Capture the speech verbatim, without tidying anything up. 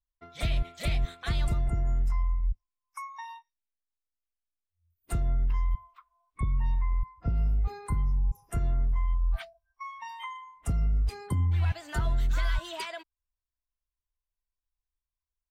Yeah, yeah, I am a